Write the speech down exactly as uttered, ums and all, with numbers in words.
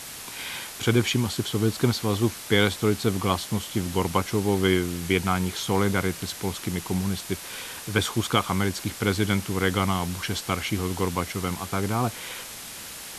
Především asi v Sovětském svazu, v perestrojice, v glasnosti, v Gorbačovovi, v jednáních solidarity s polskými komunisty, ve schůzkách amerických prezidentů Reagana a Bushe staršího s Gorbačovem a tak dále.